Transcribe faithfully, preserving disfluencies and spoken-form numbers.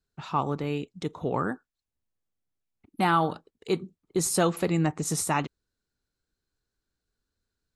holiday decor. Now, it is so fitting that this is Sagittarius